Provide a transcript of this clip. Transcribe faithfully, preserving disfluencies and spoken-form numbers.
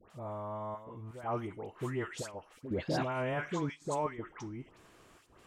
uh, valuable for yourself. Yes. Now, I actually saw your tweet.